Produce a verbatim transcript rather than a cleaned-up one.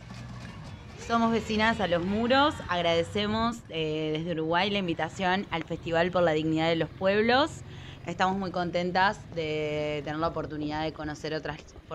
Somos vecinas a Los Muros, agradecemos eh, desde Uruguay la invitación al Festival por la Dignidad de los Pueblos. Estamos muy contentas de tener la oportunidad de conocer otras